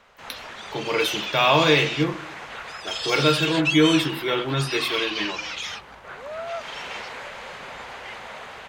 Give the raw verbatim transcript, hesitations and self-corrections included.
Como resultado de ello, la cuerda se rompió y sufrió algunas lesiones menores.